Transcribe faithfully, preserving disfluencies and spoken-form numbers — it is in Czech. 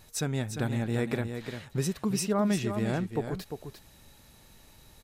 Jsem je, Daniel Jäger. Vizitku vysíláme živě, pokud...